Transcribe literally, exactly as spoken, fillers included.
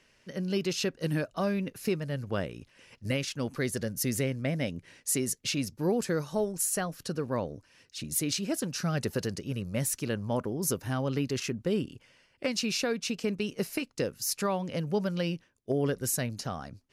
in leadership in her own feminine way. National President Suzanne Manning says she's brought her whole self to the role. She says she hasn't tried to fit into any masculine models of how a leader should be. And she showed she can be effective, strong and womanly all at the same time.